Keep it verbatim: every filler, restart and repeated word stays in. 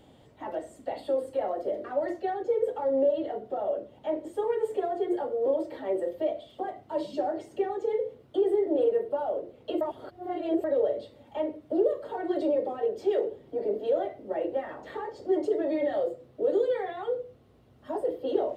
have a special skeleton. Our skeletons are made of bone, and so are the skeletons of most kinds of fish. But a shark skeleton isn't made of bone. It's covered in cartilage. And you have cartilage in your body too. You can feel it right now. Touch the tip of your nose. Wiggle it around. How's it feel?